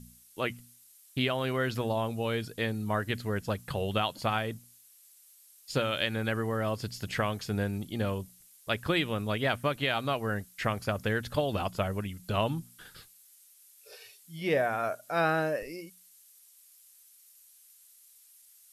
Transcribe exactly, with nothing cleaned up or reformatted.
like he only wears the long boys in markets where it's like cold outside. So, and then everywhere else it's the trunks. And then, you know, like Cleveland, like, yeah, fuck yeah, I'm not wearing trunks out there. It's cold outside. What are you, dumb? Yeah. Uh,